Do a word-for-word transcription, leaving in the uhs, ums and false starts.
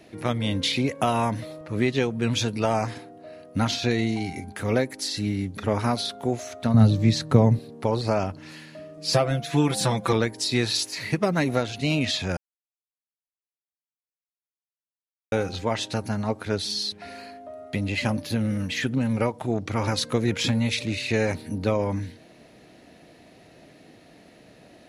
pamięci, a powiedziałbym, że dla naszej kolekcji Procházków to nazwisko poza samym twórcą kolekcji jest chyba najważniejsze. Zwłaszcza ten okres w pięćdziesiątym siódmym roku Procházkowie przenieśli się do